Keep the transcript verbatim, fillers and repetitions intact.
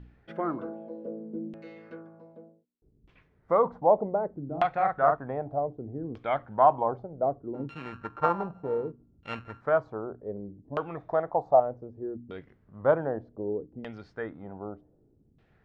farmers. Folks, welcome back to Doc Talk. Doctor Dan Thompson here with Doctor Bob Larson. Doctor Larson is the co-chair and professor in the Department of Clinical Sciences here at the Veterinary School at Kansas State University.